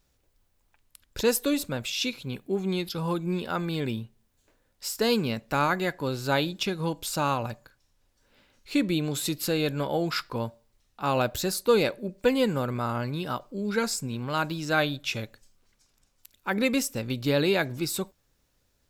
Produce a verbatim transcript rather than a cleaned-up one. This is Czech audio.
Přesto jsme všichni uvnitř hodní a milí. Stejně tak jako zajíček hopsálek. Chybí mu sice jedno ouško, ale přesto je úplně normální a úžasný mladý zajíček. A kdybyste viděli, jak vysoko